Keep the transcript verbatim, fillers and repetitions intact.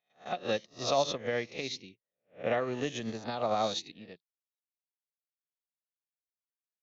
that is also very tasty, but our religion does not allow us to eat it.